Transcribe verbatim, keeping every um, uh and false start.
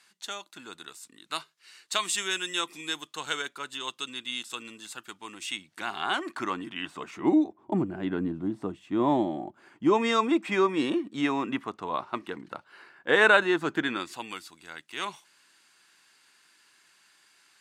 살짝 들려드렸습니다. 잠시 후에는요, 국내부터 해외까지 어떤 일이 있었는지 살펴보는 시간. 그런 일이 있었슈? 어머나, 이런 일도 있었슈. 요미요미 귀요미 이영훈 리포터와 함께합니다. 에라디오에서 드리는 선물 소개할게요.